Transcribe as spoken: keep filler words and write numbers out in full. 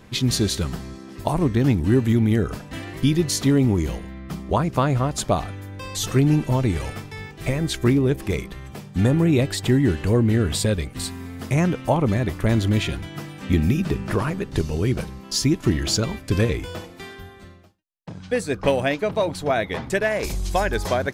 system, auto-dimming rearview mirror, heated steering wheel, Wi-Fi hotspot, streaming audio, hands-free liftgate, memory exterior door mirror settings, and automatic transmission. You need to drive it to believe it. See it for yourself today. Visit Pohanka Volkswagen today. Find us by the